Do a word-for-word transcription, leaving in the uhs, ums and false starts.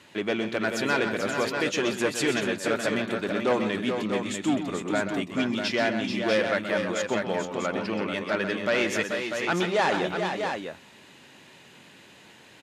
A livello internazionale, per la sua specializzazione nel trattamento delle donne vittime di stupro durante i quindici anni di guerra che hanno sconvolto la regione orientale del paese, a migliaia